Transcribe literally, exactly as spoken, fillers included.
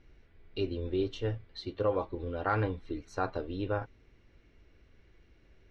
Ed invece si trova come una rana infilzata viva